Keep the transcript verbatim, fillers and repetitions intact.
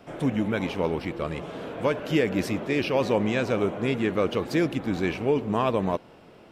tudjuk meg is valósítani. Vagy kiegészítés az, ami ezelőtt négy évvel csak célkitűzés volt, mára már